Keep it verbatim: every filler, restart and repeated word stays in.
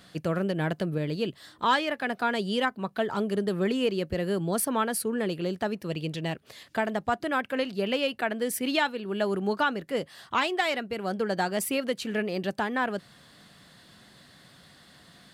தொடர்ந்து நடத்தும் வேளையில் ஆயிரக்கணக்கான ஈராக் மக்கள் அங்கிருந்து வெளியேறிய பிறகு மோசமான சூழ்நிலைகளில் தவித்து வருகின்றனர். கடந்த பத்து நாட்களில் எல்லையை கடந்து சிரியாவில் உள்ள ஒரு முகாமிற்கு ஐந்தாயிரம் பேர் வந்துள்ளதாக சேவ் த சில்ட்ரன் என்ற தன்னார்வ